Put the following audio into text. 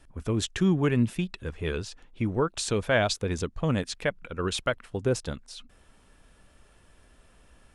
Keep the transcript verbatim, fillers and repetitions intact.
With those two wooden feet of his, he worked so fast that his opponents kept at a respectful distance.